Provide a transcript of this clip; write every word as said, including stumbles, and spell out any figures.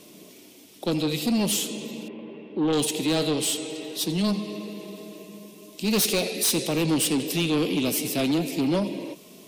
Cuando dijimos los criados, Señor, ¿quieres que separemos el trigo y la cizaña, sí o no?